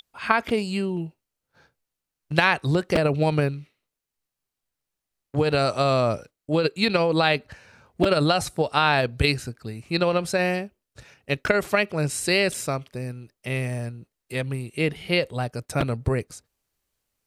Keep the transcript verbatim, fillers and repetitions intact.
how can you not look at a woman with a, uh, with, you know, like with a lustful eye, basically? You know what I'm saying? And Kirk Franklin said something, and I mean, it hit like a ton of bricks.